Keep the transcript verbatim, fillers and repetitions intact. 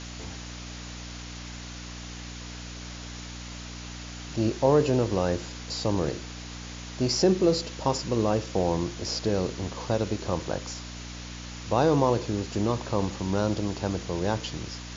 The Origin of Life Summary. The simplest possible life form is still incredibly complex. Biomolecules do not come from random chemical reactions.